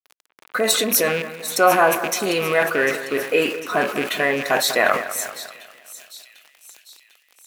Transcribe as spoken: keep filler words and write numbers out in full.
Christensen still has the team record with eight punt return touchdowns.